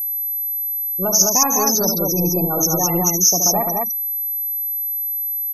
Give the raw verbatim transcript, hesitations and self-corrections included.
Les cases representen els grans separats